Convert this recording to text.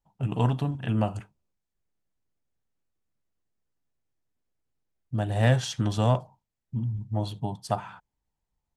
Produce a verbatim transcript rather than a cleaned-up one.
الأردن، المغرب. ملهاش نظام. مظبوط، صح.